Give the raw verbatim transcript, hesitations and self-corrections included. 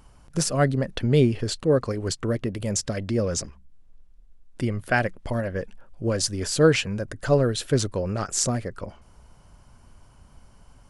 This argument, to me, historically was directed against idealism. The emphatic part of it was the assertion that the color is physical, not psychical.